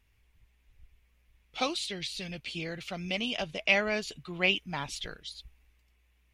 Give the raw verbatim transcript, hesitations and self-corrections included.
Posters soon appeared from many of the era's great masters.